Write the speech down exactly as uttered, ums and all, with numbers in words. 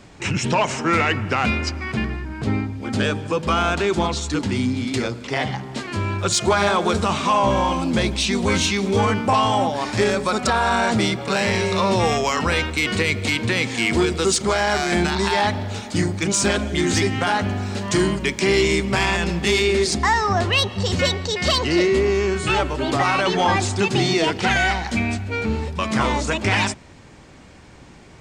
Stuff like that. When everybody wants to be a cat. A square with a horn makes you wish you weren't born. Every time he plays, oh, a rinky-tinky-dinky with a square in the act. You can set music back to the caveman days. Oh, a rinky-tinky-tinky. Yes, everybody wants to be a cat. Because a cat